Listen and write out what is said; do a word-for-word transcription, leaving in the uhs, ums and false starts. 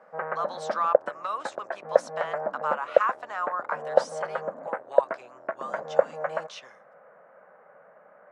Levels drop the most when people spend about a half an hour either sitting or walking while enjoying nature.